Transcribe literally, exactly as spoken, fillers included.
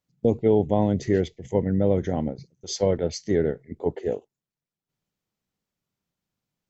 Local volunteers performing melodramas at the Sawdust Theatre in Coquille.